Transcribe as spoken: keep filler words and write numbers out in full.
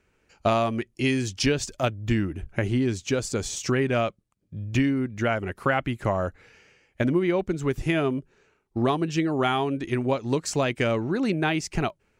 um, is just a dude. He is just a straight-up dude driving a crappy car. And the movie opens with him rummaging around in what looks like a really nice kind of